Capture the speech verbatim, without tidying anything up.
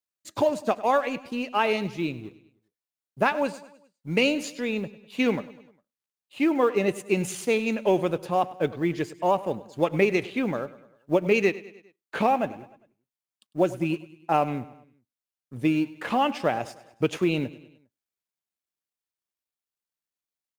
It's close to R A P I N G ing you. That was mainstream humor. Humor in its insane, over-the-top, egregious awfulness. What made it humor, what made it comedy, was the um, the contrast between